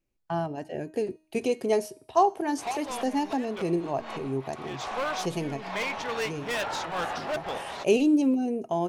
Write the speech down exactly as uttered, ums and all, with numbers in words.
아 맞아요. 그 되게 그냥 스 파워풀한 스트레치다 생각하면 되는 것 같아요 요가는. His 제 first two 생각에. major league 네. hits were 맞습니다. triples. A님은 어